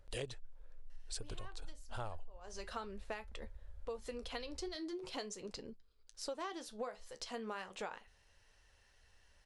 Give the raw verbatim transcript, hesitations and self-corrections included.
Dead? Said the doctor. How? As a common factor, both in Kennington and in Kensington, so that is worth a ten-mile drive.